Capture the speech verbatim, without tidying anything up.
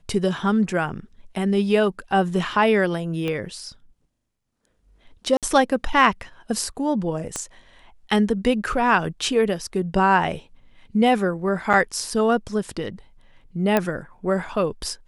to the humdrum and the yoke of the hireling years. Just like a pack of schoolboys, and the big crowd cheered us goodbye. Never were hearts so uplifted, never were hopes